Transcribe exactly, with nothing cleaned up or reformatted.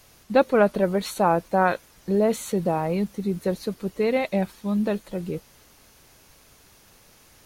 Dopo la traversata, l'Aes Sedai utilizza il suo potere e affonda il traghetto.